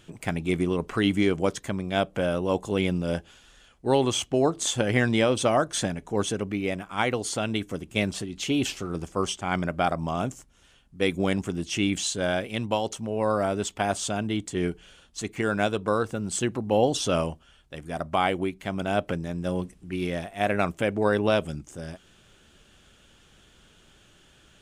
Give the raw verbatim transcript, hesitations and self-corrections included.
kind of give you a little preview of what's coming up uh, locally in the world of sports uh, here in the Ozarks. And, of course, it'll be an idle Sunday for the Kansas City Chiefs for the first time in about a month. Big win for the Chiefs uh, in Baltimore uh, this past Sunday to secure another berth in the Super Bowl. So they've got a bye week coming up, and then they'll be uh, added on February eleventh. Uh,